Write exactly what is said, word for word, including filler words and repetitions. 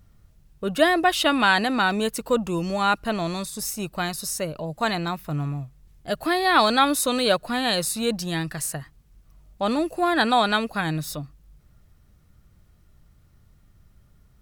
Odwan ba hwɛ maa ne maame ati kɔdɔɔ mu ara pɛ na ɔno nso sii kwan so sɛ ɔrekɔ ne namfo-nom. Ɛkwan a ɔnam so no yɛ kwan a ɛso yɛ din ankasa. Ɔno nko ara na na ɔnam kwan no so.